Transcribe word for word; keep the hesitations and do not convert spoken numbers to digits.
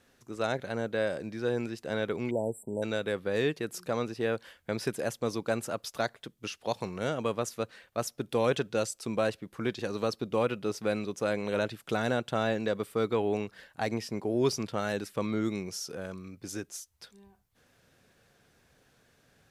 gesagt, einer der, in dieser Hinsicht einer der ungleichsten Länder der Welt. Jetzt kann man sich ja, wir haben es jetzt erstmal so ganz abstrakt besprochen, ne? Aber was, was bedeutet das zum Beispiel politisch? Also was bedeutet das, wenn sozusagen ein relativ kleiner Teil in der Bevölkerung eigentlich einen großen Teil des Vermögens ähm, besitzt? Ja.